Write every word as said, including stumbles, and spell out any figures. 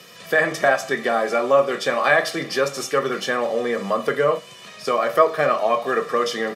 Fantastic guys, I love their channel. I actually just discovered their channel only a month ago, so I felt kind of awkward approaching them